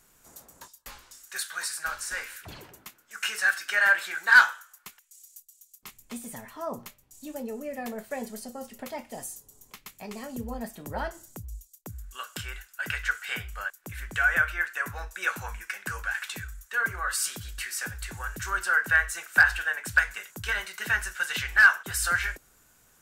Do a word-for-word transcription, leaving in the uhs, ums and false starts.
This place is not safe. You kids have to get out of here now! This is our home. You and your weird armor friends were supposed to protect us. And now you want us to run? Look, kid, I get your pain, but if you die out here, there won't be a home you can go back to. There you are, C D two seven two one. Droids are advancing faster than expected. Get into defensive position now. Yes, Sergeant?